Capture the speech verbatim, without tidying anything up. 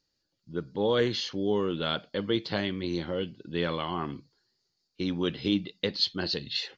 The boy swore that every time he heard the alarm, he would heed its message.